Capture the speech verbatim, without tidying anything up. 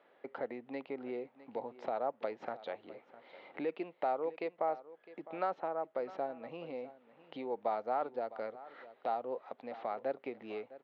खरीदने के लिए बहुत सारा पैसा चाहिए, लेकिन तारों के पास इतना सारा पैसा नहीं है कि वो बाजार जाकर तारों अपने फादर के लिए